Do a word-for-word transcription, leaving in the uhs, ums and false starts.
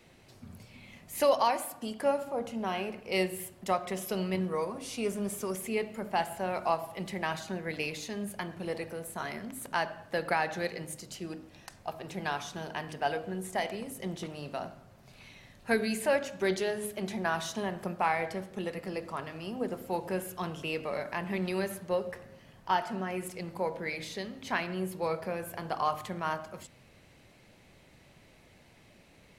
So our speaker for tonight is Doctor Seung-Min Roh. She is an Associate Professor of International Relations and Political Science at the Graduate Institute of International and Development Studies in Geneva. Her research bridges international and comparative political economy with a focus on labor, and her newest book, Atomized Incorporation: Chinese Workers and the Aftermath of